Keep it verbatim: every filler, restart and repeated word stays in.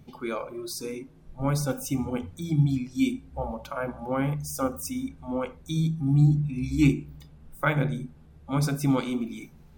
Creole, you say, moins senti moins humilié. One more time, moins senti moins humilié. Finally, moins senti moins humilié.